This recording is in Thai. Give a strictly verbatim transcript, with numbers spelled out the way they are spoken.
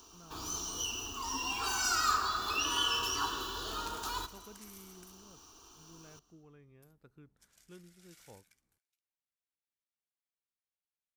เขาก็ดีแบบดูแลกูอะไรอย่างเงี้ยแต่คือเรื่องนี้ก็เคยขอ